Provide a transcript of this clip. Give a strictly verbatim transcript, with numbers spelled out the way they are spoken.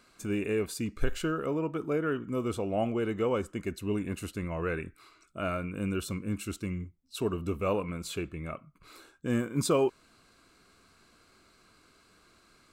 to the A F C picture a little bit later, even though there's a long way to go. I think it's really interesting already. Uh, and, and there's some interesting sort of developments shaping up. And, and so